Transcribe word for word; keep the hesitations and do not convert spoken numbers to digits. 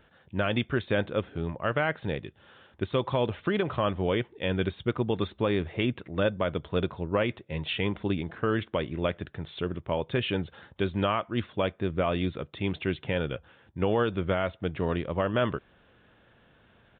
ninety percent of whom are vaccinated. The so-called Freedom Convoy and the despicable display of hate led by the political right and shamefully encouraged by elected conservative politicians does not reflect the values of Teamsters Canada, nor the vast majority of our members.